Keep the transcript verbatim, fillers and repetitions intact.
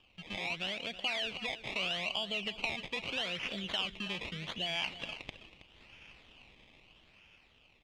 However, it requires wet soil, although the plants will flourish in dry conditions thereafter.